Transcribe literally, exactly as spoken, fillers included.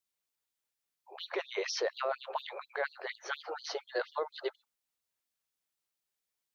Comunque di esse avranno poi un grado realizzato una simile forma di